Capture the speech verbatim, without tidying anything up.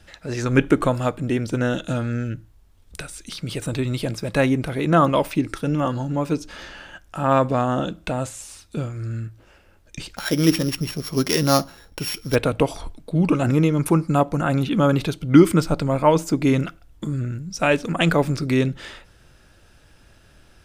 was ich so mitbekommen habe in dem Sinne, ähm, dass ich mich jetzt natürlich nicht ans Wetter jeden Tag erinnere und auch viel drin war im Homeoffice, aber dass ähm, ich eigentlich, wenn ich mich so zurückerinnere, das Wetter doch gut und angenehm empfunden habe und eigentlich immer, wenn ich das Bedürfnis hatte, mal rauszugehen, ähm, sei es um einkaufen zu gehen,